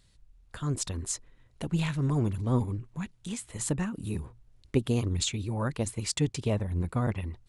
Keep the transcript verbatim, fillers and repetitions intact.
"Constance, that we have a moment alone. What is this about you?" began Mister Yorke as they stood together in the garden.